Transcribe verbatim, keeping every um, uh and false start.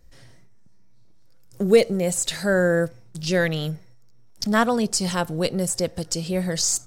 witnessed her journey, not only to have witnessed it, but to hear her